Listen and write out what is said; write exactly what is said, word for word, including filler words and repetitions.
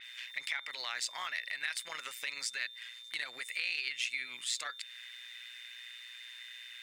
and capitalize on it. And that's one of the things that, you know, with age, you start